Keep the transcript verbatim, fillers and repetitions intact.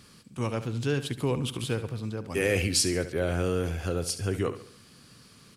Du har repræsenteret F C K, og nu skal du til at repræsentere Brøndby. Ja, helt sikkert. Jeg havde, havde, havde gjort